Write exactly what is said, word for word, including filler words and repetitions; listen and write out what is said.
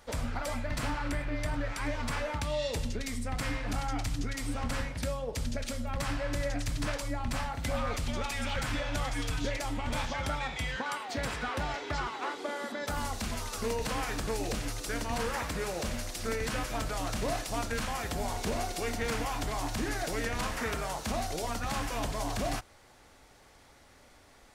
I don't want them call me on the higher, higher, oh. Please to meet her, please to meet you. Say trigger on the lace, say we are part two. Lots of killers, they are part of a lot. Manchester, London, and Birmingham. Two by two, them a rock you. Straight up and down, on the mic one. We get rocker, we are killer, one number.